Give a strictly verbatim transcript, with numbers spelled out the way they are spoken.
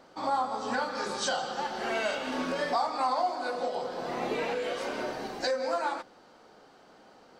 Mama's youngest child. I'm the only boy. And when I